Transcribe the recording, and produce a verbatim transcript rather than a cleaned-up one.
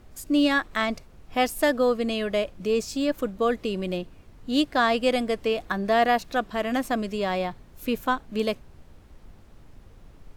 Bosnia and ഹെർസഗോവിനയുടെ ദേശീയ football ടീമിനെ ഈ കായികരംഗത്തെ അന്താരാഷ്ട്ര ഭരണസമിതിയായ ഫിഫ വിലക്കി.